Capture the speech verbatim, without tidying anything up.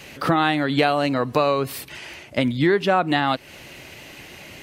crying or yelling or both. And your job now